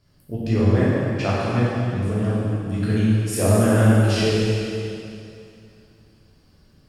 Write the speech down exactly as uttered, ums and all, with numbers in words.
Отиваме, чакаме, идва някой, вика ни, сядаме на едно гише.